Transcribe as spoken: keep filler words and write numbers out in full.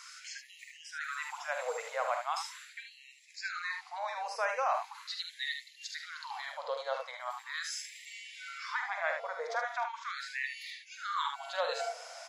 ここで出来上がります。この要塞がこっちにもね、してくるということになっているわけです。はいはいはい、これめちゃめちゃ面白いですね。こちらです。